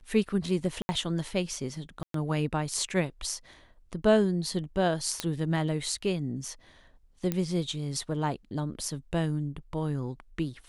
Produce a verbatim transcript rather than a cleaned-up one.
Frequently the flesh on the faces had gone away by strips, the bones had burst through the mellow skins, the visages were like lumps of boned, boiled beef.